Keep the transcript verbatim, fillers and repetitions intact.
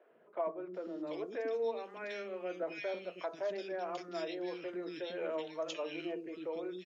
کابل ته ننوتی و، هماغه دفتر د قطر بیا هم نارې وهلې او غږونه یې پرې کول